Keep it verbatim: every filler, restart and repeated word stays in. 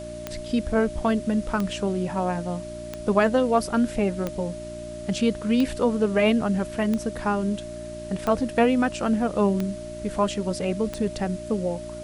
to keep her appointment punctually, however. The weather was unfavourable, and she had grieved over the rain on her friend's account, and felt it very much on her own, before she was able to attempt the walk.